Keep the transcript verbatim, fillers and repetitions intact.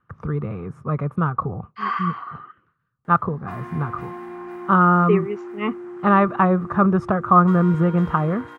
three days. Like, it's not cool. Not cool, guys. Not cool. Um, Seriously. And I've I've come to start calling them Zig and Tire